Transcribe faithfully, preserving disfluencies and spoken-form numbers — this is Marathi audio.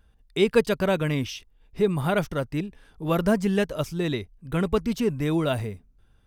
एकचक्रा गणेश हे महाराष्ट्रातील वर्धा जिल्ह्यात असलेले गणपतीचे देऊळ आहे.